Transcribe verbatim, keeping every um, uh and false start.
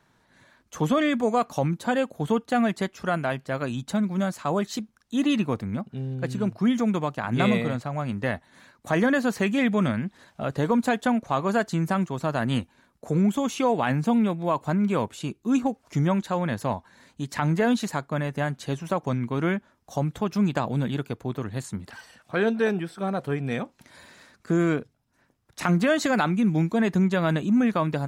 조선일보가 검찰에 고소장을 제출한 날짜가 이천구 년 사월 십일일이거든요. 음. 그러니까 지금 구 일 정도밖에 안 남은 예. 그런 상황인데 관련해서 세계일보는 대검찰청 과거사 진상조사단이 공소시효 완성 여부와 관계없이 의혹 규명 차원에서 이 장자연 씨 사건에 대한 재수사 권고를 검토 중이다. 오늘 이렇게 보도를 했습니다. 관련된 뉴스가 하나 더 있네요. 그 장자연 씨가 남긴 문건에 등장하는 인물 가운데